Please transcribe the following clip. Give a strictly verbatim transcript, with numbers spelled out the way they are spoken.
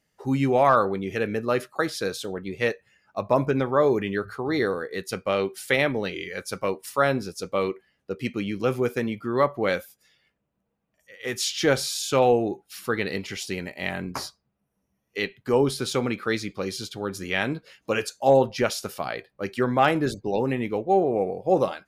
who you are when you hit a midlife crisis or when you hit a bump in the road in your career. It's about family. It's about friends. It's about the people you live with and you grew up with. It's just so friggin' interesting. And it goes to so many crazy places towards the end, but it's all justified. Like your mind is blown and you go, whoa, whoa, whoa, hold on.